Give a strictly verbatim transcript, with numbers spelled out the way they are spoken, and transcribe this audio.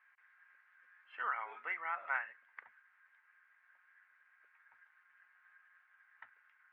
Sure, I will be right back.